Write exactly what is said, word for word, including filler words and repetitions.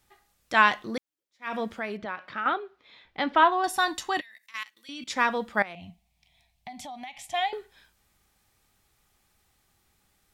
dot lead travel pray dot com and follow us on Twitter at lead travel pray. Until next time,